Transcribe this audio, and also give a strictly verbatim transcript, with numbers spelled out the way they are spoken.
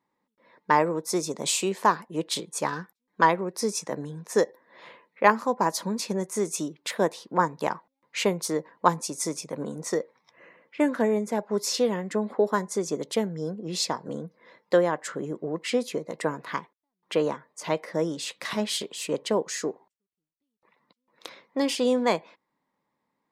埋入自己的须发与指甲，埋入自己的名字，然后把从前的自己彻底忘掉，甚至忘记自己的名字。任何人在不期然中呼唤自己的正名与小名，都要处于无知觉的状态，这样才可以开始学咒术。那是因为